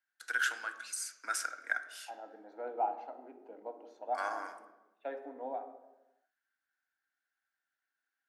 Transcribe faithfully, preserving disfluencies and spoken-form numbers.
باتريك شون مايكلز مثلا يعني. انا بالنسبه لي بعشقه جدا برضه الصراحه. آه. شايفه ان هو